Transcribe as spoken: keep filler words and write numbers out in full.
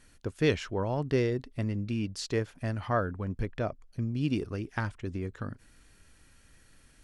The fish were all dead and indeed stiff and hard when picked up immediately after the occurrence.